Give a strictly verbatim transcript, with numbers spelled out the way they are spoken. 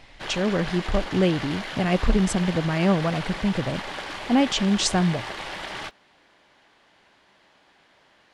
where he put lady, and I put in something of my own when I could think of it, and I changed somewhat.